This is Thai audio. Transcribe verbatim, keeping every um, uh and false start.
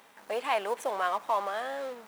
เฮ้ยถ่ายรูปส่งมาก็พอมั้ง